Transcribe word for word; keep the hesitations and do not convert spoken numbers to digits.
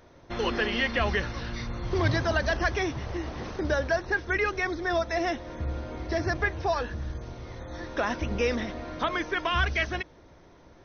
ओ तेरी, ये क्या हो गया? मुझे तो लगा था कि दलदल सिर्फ वीडियो गेम्स में होते हैं, जैसे पिटफॉल। क्लासिक गेम है, हम इससे बाहर कैसे